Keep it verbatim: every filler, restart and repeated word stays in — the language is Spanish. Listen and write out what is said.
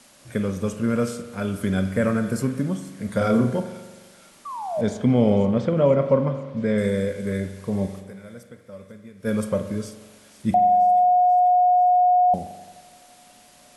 que los dos primeros al final quedaron antes últimos en cada grupo. Es como, no sé, una buena forma de, de como tener al espectador pendiente de los partidos y